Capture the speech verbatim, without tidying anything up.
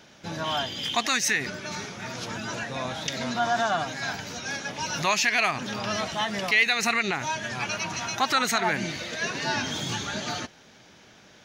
কত হয়েছে? দশ এগারো। কে এই দামে ছাড়বেন না? কত হলে ছাড়বেন?